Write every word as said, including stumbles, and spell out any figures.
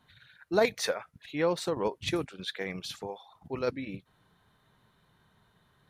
Later, he also wrote children's games for Hula Bee.